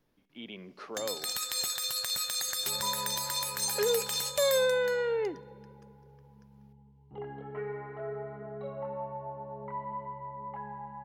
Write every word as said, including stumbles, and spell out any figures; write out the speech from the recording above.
eating crow.